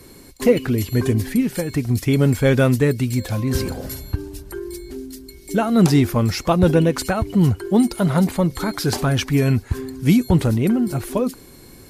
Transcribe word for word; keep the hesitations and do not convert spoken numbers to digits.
Täglich mit den vielfältigen Themenfeldern der Digitalisierung. Lernen Sie von spannenden Experten und anhand von Praxisbeispielen, wie Unternehmen Erfolg